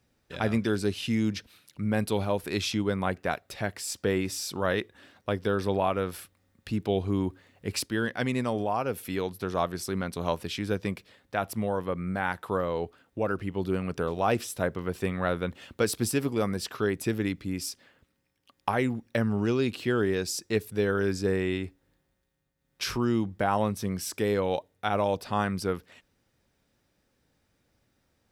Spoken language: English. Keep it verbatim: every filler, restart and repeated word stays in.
Yeah. I think there's a huge mental health issue in like that tech space, right? Like there's a lot of people who experience, I mean, in a lot of fields, there's obviously mental health issues. I think that's more of a macro, what are people doing with their lives type of a thing rather than, but specifically on this creativity piece, I am really curious if there is a true balancing scale at all times of